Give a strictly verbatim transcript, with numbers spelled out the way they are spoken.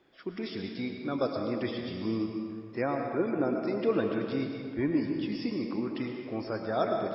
수주실지 남바 전진주시지 대한 범난 진조런주지 범이 취신이 고티 공사자를